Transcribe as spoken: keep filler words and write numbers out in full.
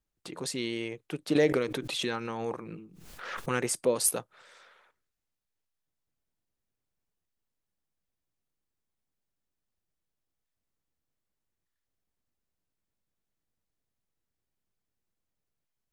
Sì, così tutti leggono e tutti ci danno un- una risposta.